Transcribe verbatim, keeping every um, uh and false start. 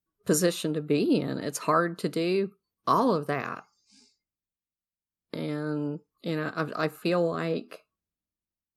position to be in. It's hard to do all of that. And, you know, I, I feel like